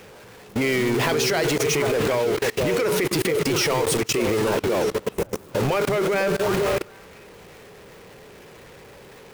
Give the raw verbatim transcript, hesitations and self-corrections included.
you have a strategy for achieving that goal, you've got a fifty fifty chance of achieving that goal. On my program,